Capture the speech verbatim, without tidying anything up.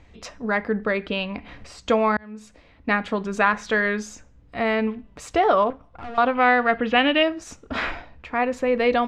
record-breaking storms, natural disasters, and still, a lot of our representatives try to say they don't